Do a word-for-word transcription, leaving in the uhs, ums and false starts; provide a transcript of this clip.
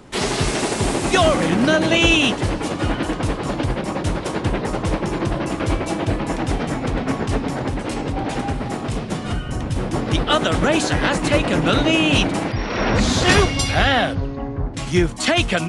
You're in the lead! The other racer has taken the lead! Superb! You've taken